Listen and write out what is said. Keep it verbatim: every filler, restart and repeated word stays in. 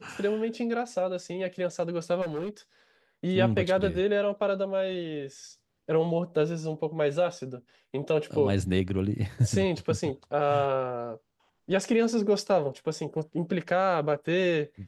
extremamente engraçado, assim, a criançada gostava muito. E a Hum, pode pegada crer. dele era uma parada mais. Era um humor, às vezes, um pouco mais ácido. Então, É o tipo, mais negro ali. sim, tipo assim. A... E as crianças gostavam, tipo assim, com- implicar, bater.